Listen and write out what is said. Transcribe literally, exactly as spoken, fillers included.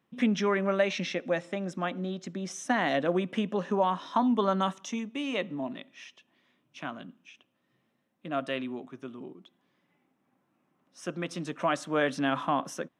enduring relationship where things might need to be said? Are we people who are humble enough to be admonished, challenged in our daily walk with the Lord? Submitting to Christ's words in our hearts that